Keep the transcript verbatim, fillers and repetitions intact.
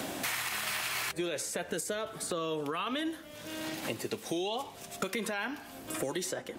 Do let's set this up. So ramen into the pool. Cooking time, forty seconds.